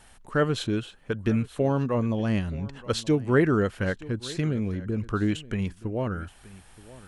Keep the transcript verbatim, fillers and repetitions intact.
Crevices had been formed on the land. A still greater effect had seemingly been produced beneath the water.